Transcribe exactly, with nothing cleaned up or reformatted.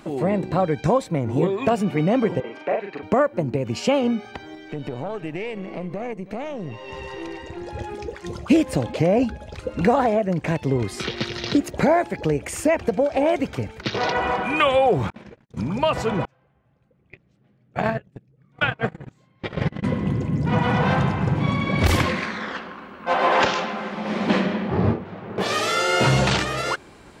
A friend Powdered Toast Man here doesn't remember that it's better to burp and bear the shame than to hold it in and bear the pain. It's okay. Go ahead and cut loose. It's perfectly acceptable etiquette. No! Mustn't! It's bad manners.